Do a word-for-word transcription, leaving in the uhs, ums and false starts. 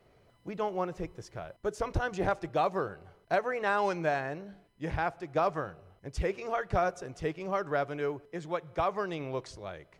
We don't want to take this cut. But sometimes you have to govern. Every now and then, you have to govern. And taking hard cuts and taking hard revenue is what governing looks like.